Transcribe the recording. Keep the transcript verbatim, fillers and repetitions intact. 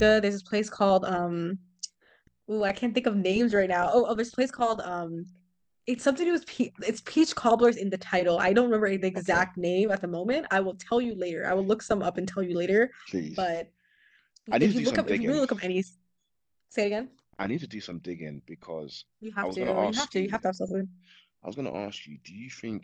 Alaska. There's this place called um ooh, I can't think of names right now. Oh, oh, there's a place called um it's something to do with pe it's peach cobblers in the title. I don't remember the Okay. exact name at the moment. I will tell you later. I will look some up and tell you later. Please. But I need if to you do look some up, if you really digging. look up any, say it again. I need to do some digging because You I have was to. gonna You have ask to. You you, have to have something. I was gonna ask you, do you think